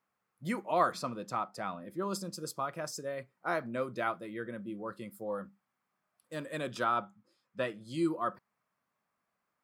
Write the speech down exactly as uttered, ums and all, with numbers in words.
you are some of the top talent. If you're listening to this podcast today, I have no doubt that you're going to be working for in, in a job that you are